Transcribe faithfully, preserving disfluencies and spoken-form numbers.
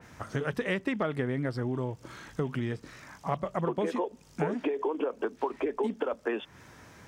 Este, este y para el que venga seguro, Euclides. A, a propósito... ¿Por qué, ¿eh? ¿por qué, contra, por qué contrapeso?